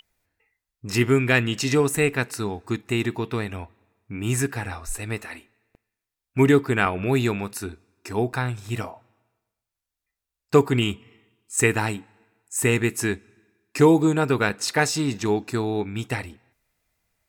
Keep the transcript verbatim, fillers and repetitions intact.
自分が日常生活を送っていることへの自らを責めたり、無力な思いを持つ共感疲労。特に世代、性別、境遇などが近しい状況を見たり、